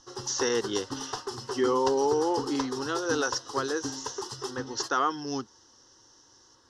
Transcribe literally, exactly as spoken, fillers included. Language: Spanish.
serie. Yo, y una de las cuales me gustaba mucho